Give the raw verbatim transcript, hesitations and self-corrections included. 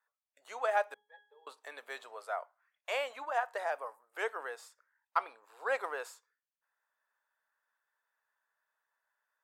you would have to vet those individuals out. And you would have to have a vigorous, I mean rigorous